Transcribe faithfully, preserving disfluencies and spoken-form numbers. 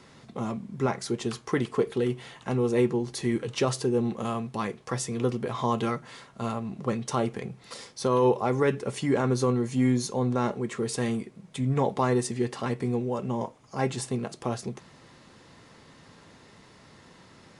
uh, black switches pretty quickly and was able to adjust to them um, by pressing a little bit harder um, when typing. So I read a few Amazon reviews on that which were saying do not buy this if you're typing and whatnot. I just think that's personal